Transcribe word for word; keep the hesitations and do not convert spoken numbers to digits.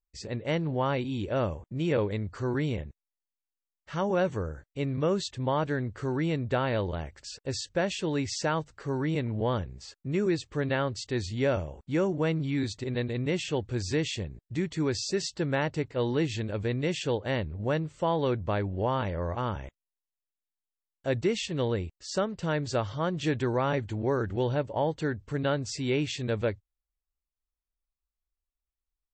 and Nyeo, neo in Korean. However, in most modern Korean dialects, especially South Korean ones, nu is pronounced as yo, yo when used in an initial position, due to a systematic elision of initial n when followed by y or I. Additionally, sometimes a Hanja-derived word will have altered pronunciation of a